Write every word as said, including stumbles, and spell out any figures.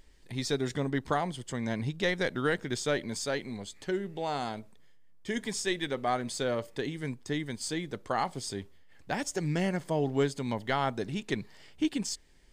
He said there's going to be problems between that, and he gave that directly to Satan, and Satan was too blind, too conceited about himself to even to even see the prophecy. That's the manifold wisdom of God, that he can he can